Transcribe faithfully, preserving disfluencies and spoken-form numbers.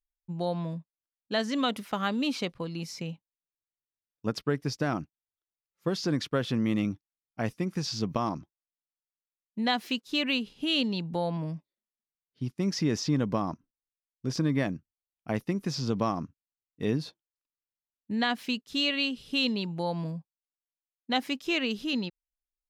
bomu. Lazima tufahamishe polisi. Let's break this down. First, an expression meaning, I think this is a bomb. Nafikiri hii ni bomu. He thinks he has seen a bomb. Listen again. I think this is a bomb is Nafikiri hii ni bomu. Nafikiri hii ni